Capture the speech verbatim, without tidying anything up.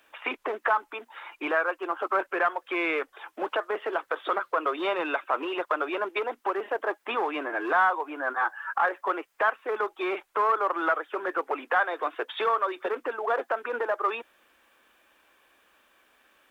existen camping, y la verdad que nosotros esperamos que muchas veces las personas cuando vienen, las familias cuando vienen, vienen por ese atractivo, vienen al lago, vienen a, a desconectarse de lo que es toda la región metropolitana de Concepción o diferentes lugares también de la provincia.